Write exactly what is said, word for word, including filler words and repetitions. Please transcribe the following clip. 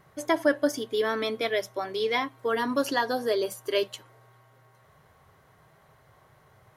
Esta fue positivamente respondida por ambos lados del estrecho.